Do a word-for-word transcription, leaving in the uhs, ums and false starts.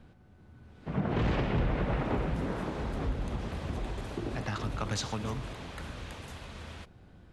Natakot ka ba sa kulog?